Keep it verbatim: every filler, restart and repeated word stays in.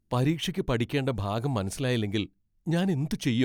പരീക്ഷയ്ക്ക് പഠിക്കേണ്ട ഭാഗം മനസ്സിലായില്ലെങ്കിൽ ഞാൻ എന്തു ചെയ്യും?